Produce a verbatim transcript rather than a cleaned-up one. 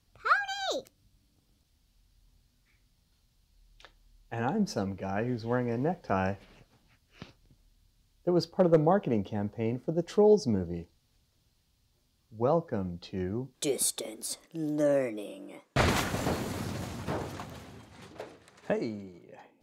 Pony! And I'm some guy who's wearing a necktie that was part of the marketing campaign for the Trolls movie. Welcome to Distance Learning. Hey,